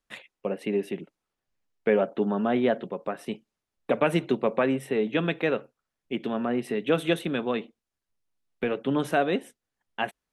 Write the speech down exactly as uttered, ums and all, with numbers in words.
por así decirlo. Pero a tu mamá y a tu papá sí. Capaz si tu papá dice, yo me quedo, y tu mamá dice, yo, yo sí me voy, pero tú no sabes